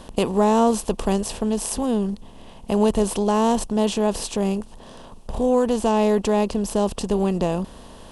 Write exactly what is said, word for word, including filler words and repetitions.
It roused the prince from his swoon, and with his last measure of strength, poor Desire dragged himself to the window.